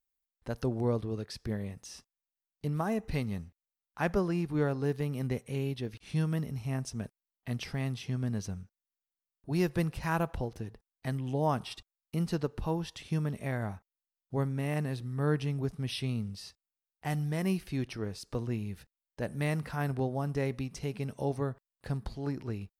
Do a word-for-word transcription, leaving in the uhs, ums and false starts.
that the world will experience. In my opinion, I believe we are living in the age of human enhancement and transhumanism. We have been catapulted and launched into the post-human era where man is merging with machines, and many futurists believe that mankind will one day be taken over completely